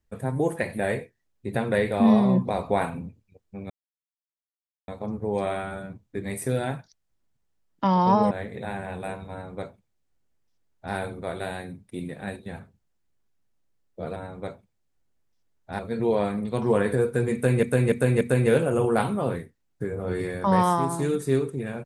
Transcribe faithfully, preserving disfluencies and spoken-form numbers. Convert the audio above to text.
một tháp bút cạnh đấy, thì trong đấy có Ừ. bảo quản ờ, con rùa từ ngày xưa á. Con rùa Ờ. đấy là làm à, vật, à, gọi là kỷ niệm, à, nhỉ? Gọi là vật, à, cái rùa, những con rùa đấy tôi tôi tôi nhớ tôi nhớ tôi nhớ tôi nhớ là lâu lắm rồi, từ hồi Ờ. bé xíu xíu xíu thì nó